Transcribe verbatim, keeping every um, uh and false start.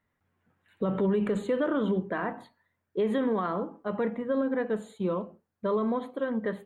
La publicació de resultats és anual a partir de l'agregació de la mostra enquestada.